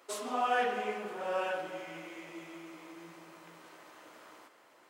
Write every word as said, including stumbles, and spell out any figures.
smiling ready.